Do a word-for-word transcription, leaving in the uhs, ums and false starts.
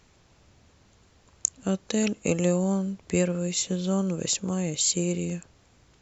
отель элеон первый сезон восьмая серия